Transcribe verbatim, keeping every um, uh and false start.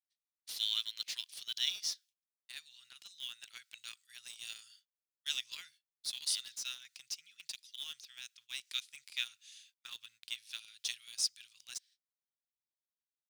five on the trot for the D's. Yeah, well, another line that opened up really, uh, really low, Source, and it's uh, continuing to climb throughout the week. I think uh, Melbourne give uh, Jet O S a bit of a lesson.